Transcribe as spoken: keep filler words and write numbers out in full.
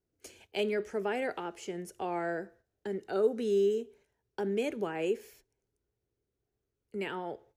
And your provider options are an O B, a midwife. Now,